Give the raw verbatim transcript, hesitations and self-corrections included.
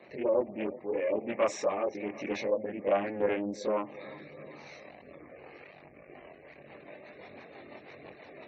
altri hobby oppure hobby passati che ti piacerebbe riprendere, non so.